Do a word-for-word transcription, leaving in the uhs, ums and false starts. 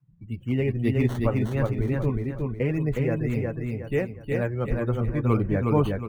Κικίλια για την διαχείριση της πανδημίας Περίτων, Έλληνες ιατροί και ένα βήμα περίπτωση στον τίτλο Ολυμπιακός